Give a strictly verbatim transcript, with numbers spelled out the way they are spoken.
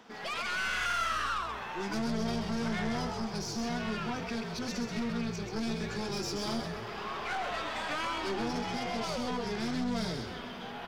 We know you're all real warm from the sun. We might get just a few minutes of rain to cool us off. It won't affect the show in any way.